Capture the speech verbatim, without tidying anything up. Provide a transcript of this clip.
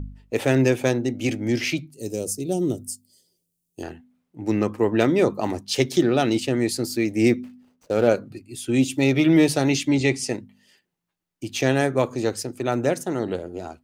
Efendi efendi bir mürşit edasıyla anlat. Yani bununla problem yok ama çekil lan içemiyorsun suyu deyip sonra suyu içmeyi bilmiyorsan içmeyeceksin. İçene bakacaksın filan dersen öyle ya